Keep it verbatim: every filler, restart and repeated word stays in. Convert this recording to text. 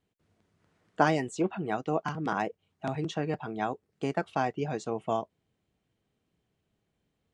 大人小朋友都啱買，有興趣嘅朋友記得快啲去掃貨